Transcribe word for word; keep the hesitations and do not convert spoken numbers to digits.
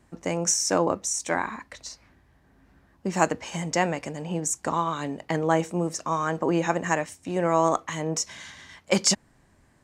Something so abstract. We've had the pandemic and then he was gone and life moves on, but we haven't had a funeral and it just